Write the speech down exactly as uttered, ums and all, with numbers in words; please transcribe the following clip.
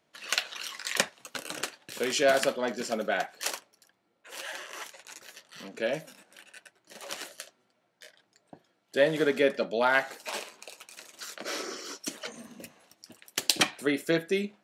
So you should have something like this on the back. Okay. Then you're going to get the black three fifty.